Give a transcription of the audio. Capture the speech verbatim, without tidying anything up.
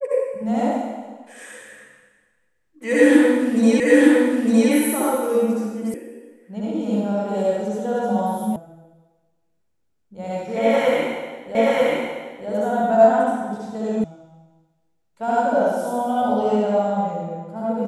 Ne? Diyorum niye niye sallıyorsun Türkçesi? Ne bileyim kanka ya, kız biraz masum ya. Yani kıyamam. Ee, Ya, ee. ya zaten ben artık bu tiplere kanka, sonra olaya devam edelim. Kanka